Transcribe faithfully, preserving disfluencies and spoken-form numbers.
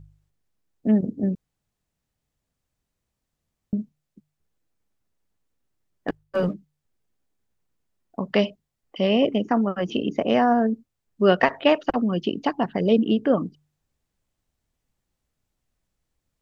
ừ, ừ, ừ, ok. Thế thế xong rồi chị sẽ ờ, vừa cắt ghép xong rồi chị chắc là phải lên ý tưởng